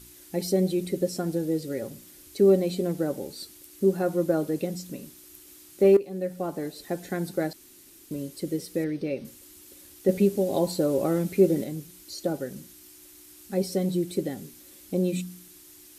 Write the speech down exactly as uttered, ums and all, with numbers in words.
I send you to the sons of Israel, to a nation of rebels, who have rebelled against me. They and their fathers have transgressed me to this very day. The people also are impudent and stubborn. I send you to them, and you